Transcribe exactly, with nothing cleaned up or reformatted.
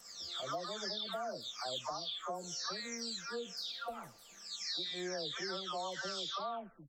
I like everything about it. I bought some pretty good stuff. Get me a three hundred dollars pair of socks.